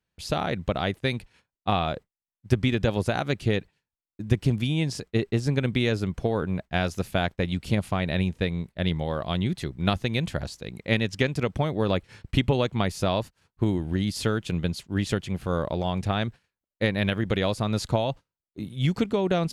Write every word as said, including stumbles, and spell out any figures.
side. But I think uh, to be the devil's advocate, the convenience isn't going to be as important as the fact that you can't find anything anymore on YouTube, nothing interesting. And it's getting to the point where like people like myself who research and been researching for a long time, and, and everybody else on this call, you could go down